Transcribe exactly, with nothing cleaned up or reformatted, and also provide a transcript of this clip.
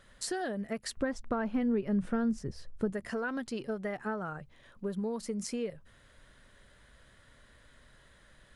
Concern expressed by Henry and Francis for the calamity of their ally was more sincere.